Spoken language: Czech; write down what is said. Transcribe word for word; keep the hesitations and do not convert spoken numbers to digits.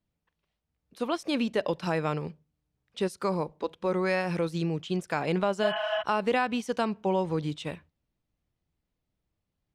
Co vlastně víte o Tchaj-wanu? Česko ho podporuje, hrozí mu čínská invaze a vyrábí se tam polovodiče.